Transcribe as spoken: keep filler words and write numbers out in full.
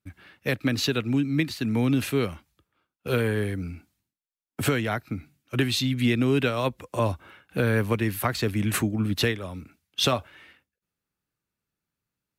at man sætter dem ud mindst en måned før, øh, før jagten. Og det vil sige, at vi er nået derop, og, øh, hvor det faktisk er vilde fugle, vi taler om. Så